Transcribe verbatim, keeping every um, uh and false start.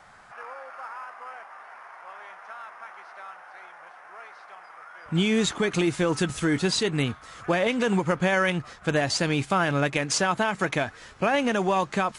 News quickly filtered through to Sydney, where England were preparing for their semi-final against South Africa, playing in a World Cup